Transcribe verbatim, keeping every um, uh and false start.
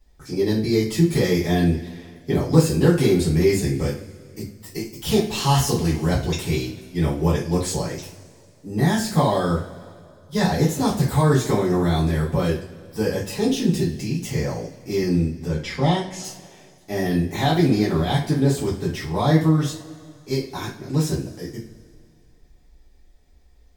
Looking at N B A two K, and, you know, listen, their game's amazing, but it, it can't possibly replicate, you know, what it looks like. NASCAR, yeah, it's not the cars going around there, but the attention to detail in the tracks and having the interactiveness with the drivers, it, listen, it,